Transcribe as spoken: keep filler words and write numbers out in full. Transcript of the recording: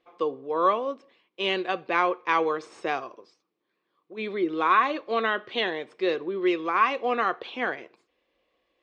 the world and about ourselves. We rely on our parents. Good. We rely on our parents